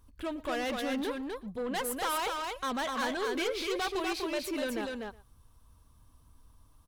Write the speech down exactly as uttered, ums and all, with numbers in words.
অতিক্রম করার জন্য বোনাস পাওয়ায় আমার আনন্দের সীমা পরিসীমা ছিল না।